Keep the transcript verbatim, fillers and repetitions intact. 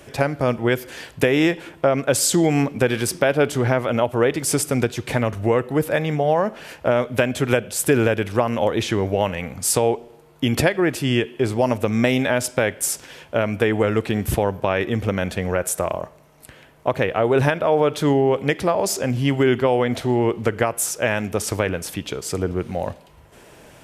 tampered with, they um, assume that it is better to have an operating system that you cannot work with anymore uh, than to let, still let it run or issue a warning. So integrity is one of the main aspects um, they were looking for by implementing Red Star. Okay, I will hand over to Niklaus, and he will go into the guts and the surveillance features a little bit more.